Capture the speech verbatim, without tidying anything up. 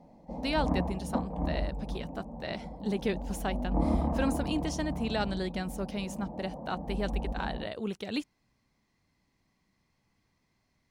Det är alltid ett intressant eh, paket att eh, lägga ut på sajten. För de som inte känner till löneligan så kan jag ju snabbt berätta att det helt enkelt är eh, olika